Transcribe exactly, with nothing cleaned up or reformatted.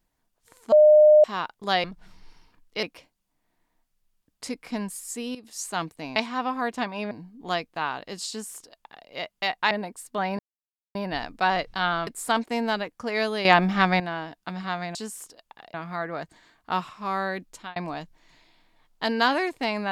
f- ha- like, it, to conceive something. I have a hard time even like that. It's just, it, it, I can explain it, but um, it's something that it clearly I'm having a, I'm having just a hard with, a hard time with. Another thing that